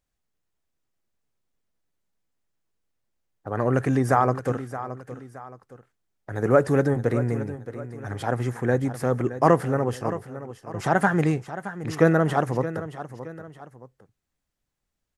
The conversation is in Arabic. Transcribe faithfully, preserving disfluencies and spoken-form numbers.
طب انا اقول لك إيه اللي يزعل اكتر. انا دلوقتي ولادي متبرين مني. انا مش عارف اشوف ولادي بسبب القرف اللي انا بشربه. مش عارف اعمل ايه. المشكله ان انا مش عارف ابطل.